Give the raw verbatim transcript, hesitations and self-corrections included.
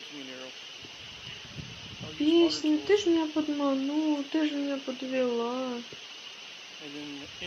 Песня, ты же меня подманула, ты же меня подвела.